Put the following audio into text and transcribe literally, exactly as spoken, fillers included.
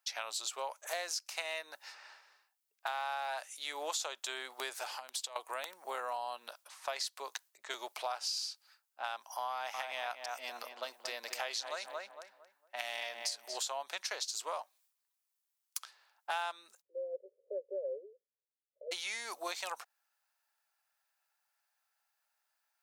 channels as well, as can uh, you also do with the Homestyle Green. We're on Facebook, Google Plus. Um, I hang I out hang out in, in LinkedIn, LinkedIn occasionally, occasionally, and, and also on Pinterest as well. Um, are you working on a